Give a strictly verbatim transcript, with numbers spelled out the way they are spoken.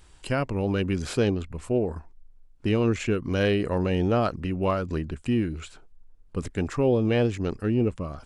Capital may be the same as before. The ownership may or may not be widely diffused, but the control and management are unified.